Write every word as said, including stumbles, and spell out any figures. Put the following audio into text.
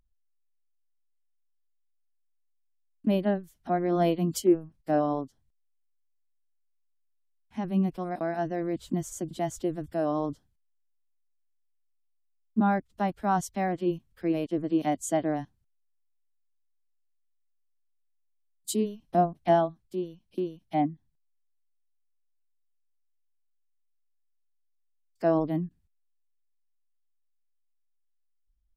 Made of, or relating to, gold. Having a color or other richness suggestive of gold. Marked by prosperity, creativity, et cetera. G O L D E N. Golden.